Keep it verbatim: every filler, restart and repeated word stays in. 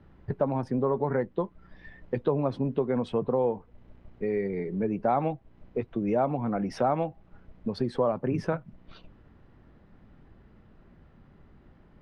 estamos haciendo lo correcto. Esto es un asunto que nosotros eh, meditamos, estudiamos, analizamos, no se hizo a la prisa.